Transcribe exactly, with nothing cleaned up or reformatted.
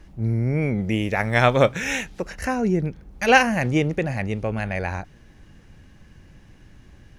อืมดีจังครับตข้าวเย็นแล้วอาหารเย็นนี่เป็นอาหารเย็นประมาณไหนล่ะครับ